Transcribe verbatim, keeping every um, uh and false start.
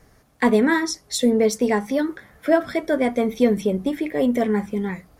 Además, su investigación fue objeto de atención científica internacional.